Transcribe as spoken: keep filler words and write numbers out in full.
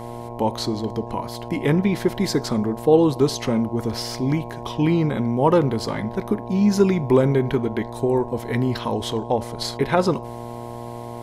boxes of the past. The N V fifty-six hundred follows this trend with a sleek, clean and modern design that could easily blend into the decor of any house or office. It has an